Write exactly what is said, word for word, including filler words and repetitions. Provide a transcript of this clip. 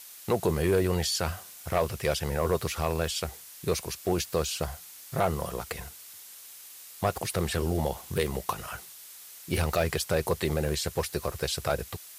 Nukuimme yöjunissa, rautatieasemien odotushalleissa, joskus puistoissa, rannoillakin. Matkustamisen lumo vei mukanaan. Ihan kaikesta ei kotiin menevissä postikorteissa taidettu